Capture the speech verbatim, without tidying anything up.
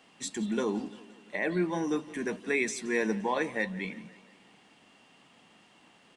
to blow, everyone looked to the place where the boy had been.